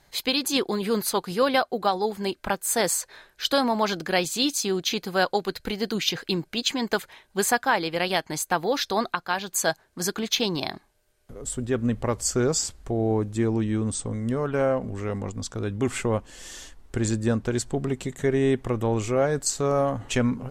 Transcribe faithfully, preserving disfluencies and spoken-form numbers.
Впереди у Ньюн Сок Йоля уголовный процесс. Что ему может грозить, и, учитывая опыт предыдущих импичментов, высока ли вероятность того, что он окажется в заключении? Судебный процесс по делу Юн Сок Йоля, уже, можно сказать, бывшего президента Республики Корея, продолжается. Чем